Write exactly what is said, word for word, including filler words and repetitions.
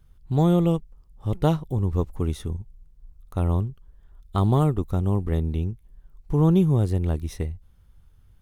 মই অলপ হতাশ অনুভৱ কৰিছো কাৰণ আমাৰ দোকানৰ ব্ৰেণ্ডিং পুৰণি হোৱা যেন লাগিছে।